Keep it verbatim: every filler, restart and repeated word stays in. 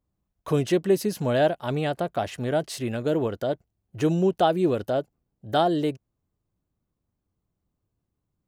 खंयचे प्लेसीस म्हळ्यार आमी आतां काश्मीरांत श्रीनगर व्हरतात, जम्मू तावी व्हरतात, दाल लेक